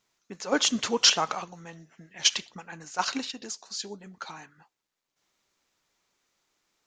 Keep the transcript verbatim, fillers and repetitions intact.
Mit solchen Totschlagargumenten erstickt man eine sachliche Diskussion im Keim.